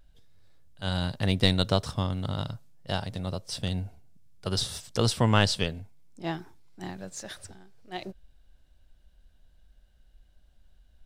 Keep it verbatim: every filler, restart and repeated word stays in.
Uh, en ik denk dat dat gewoon, uh, ja, ik denk dat dat Svin, dat is, dat is voor mij Svin. Ja, nou, dat is echt, uh, nee.